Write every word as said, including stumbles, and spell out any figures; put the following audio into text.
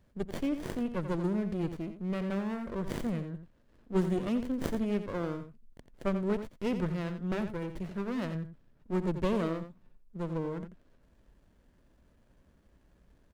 The chief seat of the lunar deity Nannar or Sin was the ancient city of Ur, from which Abraham migrated to Haran, where the Baal, the Lord,